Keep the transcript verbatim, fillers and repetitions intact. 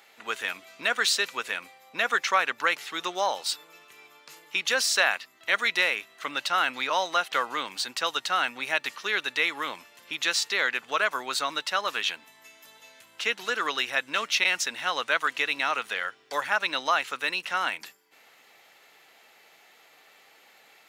with him, never sit with him, never try to break through the walls. He just sat, every day, from the time we all left our rooms until the time we had to clear the day room, he just stared at whatever was on the television. Kid literally had no chance in hell of ever getting out of there, or having a life of any kind.